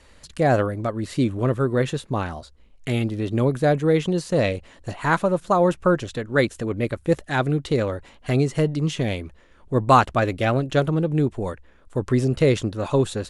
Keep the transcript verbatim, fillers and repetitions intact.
gathering but received one of her gracious smiles, and it is no exaggeration to say that half of the flowers purchased at rates that would make a Fifth Avenue tailor hang his head in shame were bought by the gallant gentleman of Newport for presentation to the hostess